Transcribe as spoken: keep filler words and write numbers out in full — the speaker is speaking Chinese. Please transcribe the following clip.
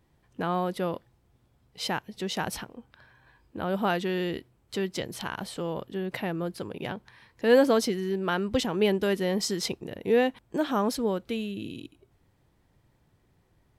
然后就下就下场，然后后来就是就是检查说就是看有没有怎么样，可是那时候其实蛮不想面对这件事情的，因为那好像是我第